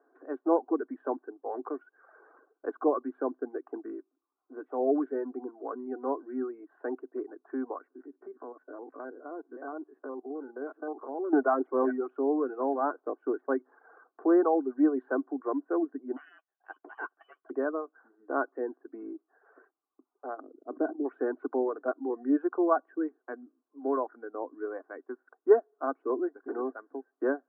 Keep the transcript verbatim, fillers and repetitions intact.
it's not going to be something bonkers. It's got to be something that can be, that's always ending in one. You're not really syncopating it too much, because people are still, the dance is still going, and they're still calling the dance while you're soloing and all that stuff. So it's like playing all the really simple drum fills that you together. That tends to be uh, a bit more sensible and a bit more musical, actually, and more often than not, really effective. Yeah, absolutely. Because you know, it's simple. Yeah,